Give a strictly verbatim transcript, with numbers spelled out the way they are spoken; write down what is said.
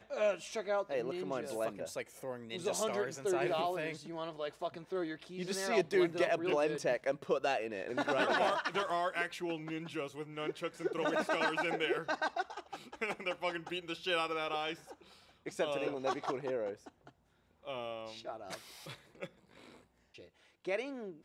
Uh, check out the Hey, look ninja. at my blender. It's like throwing ninja stars inside the thing. You want to like fucking throw your keys in there? You just see a dude get a Blendtec and put that in it. And there, are, there are actual ninjas with nunchucks and throwing stars in there. They're fucking beating the shit out of that ice. Except uh, in England, they'd be called heroes. Um, Shut up. Shit. Getting